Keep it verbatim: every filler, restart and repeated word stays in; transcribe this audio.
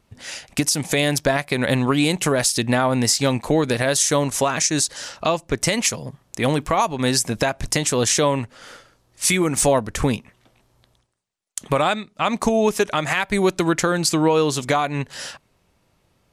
get some fans back and, and reinterested now in this young core that has shown flashes of potential. The only problem is that that potential is shown few and far between. But I'm I'm cool with it. I'm happy with the returns the Royals have gotten.